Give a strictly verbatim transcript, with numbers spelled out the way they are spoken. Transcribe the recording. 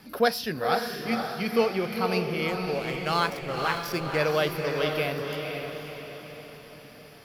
Question, right? You, you thought you were coming here for a nice, relaxing getaway for the weekend.